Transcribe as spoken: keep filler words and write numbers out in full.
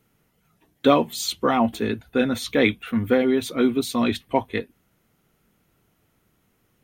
Doves sprouted then escaped from various oversized pockets.